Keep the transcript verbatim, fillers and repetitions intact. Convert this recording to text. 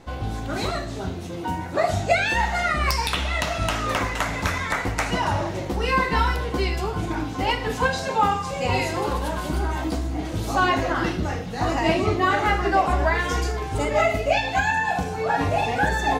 They did not have to go around.